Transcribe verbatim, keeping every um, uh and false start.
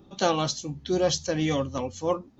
Tota l'estructura exterior del forn